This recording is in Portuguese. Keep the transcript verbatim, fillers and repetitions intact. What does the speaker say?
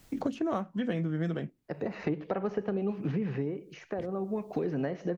e continuar vivendo, vivendo bem. É perfeito para você também não viver esperando alguma coisa, né? Isso deve